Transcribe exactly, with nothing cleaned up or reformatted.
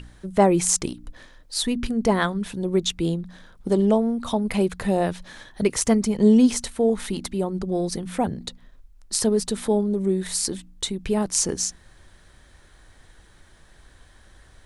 very steep, sweeping down from the ridge beam with a long concave curve and extending at least four feet beyond the walls in front, so as to form the roofs of two piazzas.